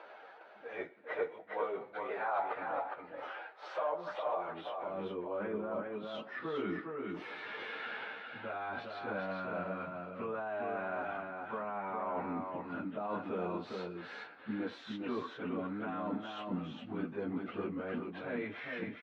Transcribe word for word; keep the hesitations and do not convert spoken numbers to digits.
It won't be happening. Sometimes, by the way, that was true. That uh, Blair, Brown, and others mistook an announcement with implementation.